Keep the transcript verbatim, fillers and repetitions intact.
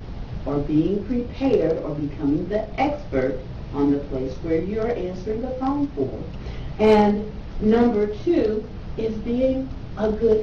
or being prepared or becoming the expert on the place where you're answering the phone for. And number two is being a good